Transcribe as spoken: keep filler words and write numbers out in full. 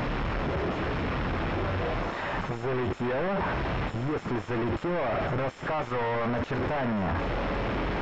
Залетела? Если залетела, рассказывала начертания.